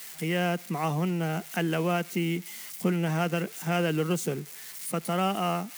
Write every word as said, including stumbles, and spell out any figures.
آيات معهن اللواتي قلنا هذا هذا للرسل، فتراءى